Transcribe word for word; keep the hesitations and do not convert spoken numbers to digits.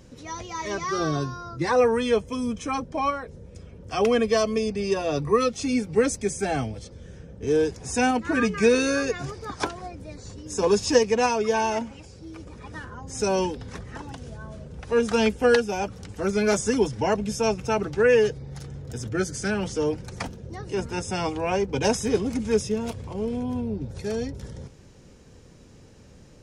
Yo, yo, at yo. the Galleria Food Truck Park. I went and got me the uh, grilled cheese brisket sandwich. It sounds pretty good. So let's check it out, y'all. So first thing first, I first thing I see was barbecue sauce on top of the bread. It's a brisket sandwich, so I guess that sounds right. But that's it. Look at this, y'all. Oh, okay.